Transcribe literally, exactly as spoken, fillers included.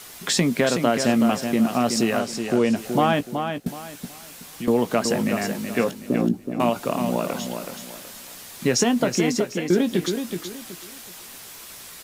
yksinkertaisemmatkin asiat kuin main julkaiseminen alkaa muodossa. Ja sen takia yritykset